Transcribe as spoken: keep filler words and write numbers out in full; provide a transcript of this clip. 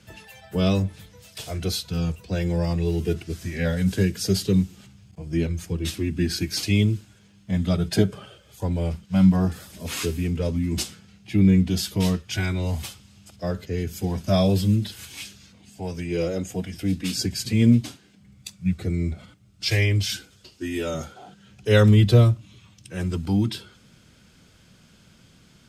Well, I'm just uh, playing around a little bit with the air intake system of the M forty-three B sixteen and got a tip from a member of the B M W tuning Discord channel, R K four thousand, for the uh, M forty-three B sixteen. You can change the uh, air meter and the boot